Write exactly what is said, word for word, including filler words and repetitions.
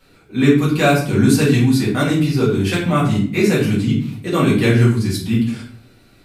Les podcasts, le saviez-vous, c'est un épisode chaque mardi et chaque jeudi, et dans lequel je vous explique